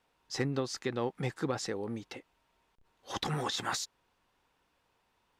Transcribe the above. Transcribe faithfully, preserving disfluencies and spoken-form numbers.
千之助の目配せを見て、お供をします。